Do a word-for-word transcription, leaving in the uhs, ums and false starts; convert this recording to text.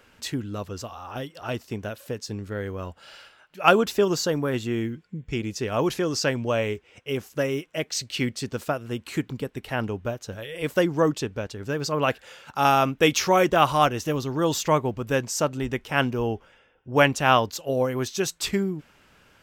two lovers. I, I think that fits in very well. I would feel the same way as you, P D T. I would feel the same way if they executed the fact that they couldn't get the candle better. If they wrote it better. If they were something like, um, they tried their hardest, there was a real struggle, but then suddenly the candle went out, or it was just too